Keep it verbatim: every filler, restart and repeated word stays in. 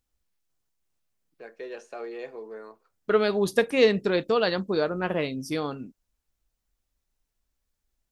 Ya que ya está viejo, weón. Pero me gusta que dentro de todo le hayan podido dar una redención.